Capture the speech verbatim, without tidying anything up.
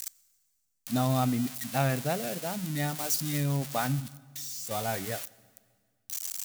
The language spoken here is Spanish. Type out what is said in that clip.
No, a mí, la verdad, la verdad, a mí me da más miedo Van toda la vida.